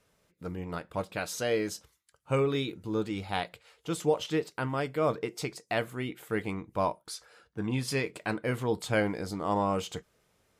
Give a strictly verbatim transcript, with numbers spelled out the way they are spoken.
The Moon Knight podcast says, holy bloody heck, just watched it and my god, it ticked every frigging box. The music and overall tone is an homage to